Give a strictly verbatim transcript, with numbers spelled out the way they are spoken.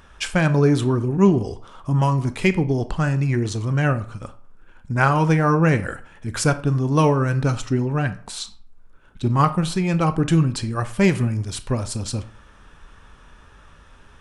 Families were the rule among the capable pioneers of America. Now they are rare, except in the lower industrial ranks. Democracy and opportunity are favoring this process of